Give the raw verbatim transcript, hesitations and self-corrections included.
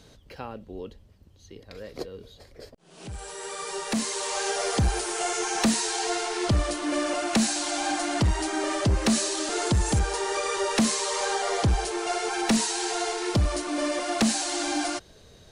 cardboard. See how that goes.